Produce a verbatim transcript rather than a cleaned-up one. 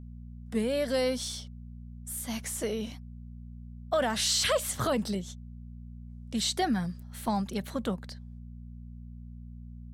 bärig, sexy oder scheißfreundlich. Die Stimme formt ihr Produkt.